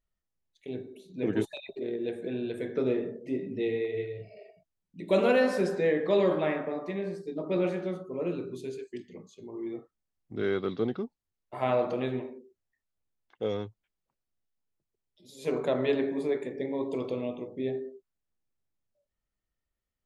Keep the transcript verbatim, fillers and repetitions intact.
Es que le, le puse que el, el efecto de, de, de, de... Cuando eres este, colorblind, cuando tienes, este, no puedes ver ciertos colores, le puse ese filtro, se me olvidó. ¿De daltónico? Ajá, daltonismo. Ah. Entonces se lo cambié, le puse de que tengo trotonotropía.